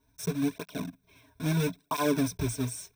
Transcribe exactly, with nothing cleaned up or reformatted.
significant. We need all those pieces